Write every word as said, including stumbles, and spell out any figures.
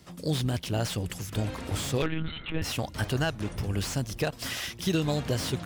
onze matelas se retrouvent donc au sol, une situation intenable pour le syndicat qui demande à ce que